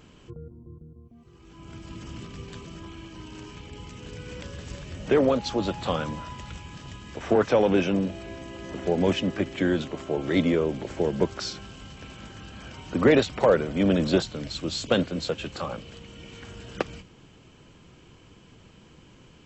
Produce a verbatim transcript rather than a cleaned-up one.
There once was a time, before television, before motion pictures, before radio, before books, the greatest part of human existence was spent in such a time.